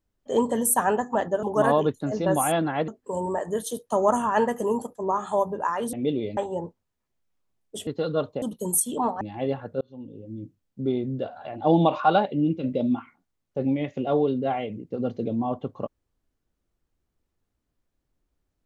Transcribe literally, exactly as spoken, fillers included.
انت لسه عندك مقدره مجرد اه الاكسل بالتنسيق بس، معين عادي يعني ما قدرتش تطورها عندك ان انت تطلعها. هو بيبقى عايز تعمله يعني، معين، مش تقدر تعمل بتنسيق معين. يعني عادي هترسم يعني. بيبدأ يعني اول مرحله ان انت تجمعها. تجميع في الاول ده عادي، تقدر تجمعه وتقرا.